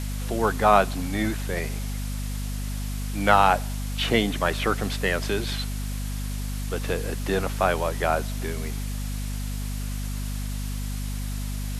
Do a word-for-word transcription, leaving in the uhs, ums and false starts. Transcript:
for God's new thing, not change my circumstances, but to identify what God's doing.